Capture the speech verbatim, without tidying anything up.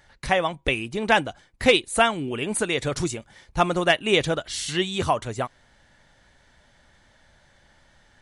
开往北京站的 K 三五零次列车出行，他们都在列车的十一号车厢。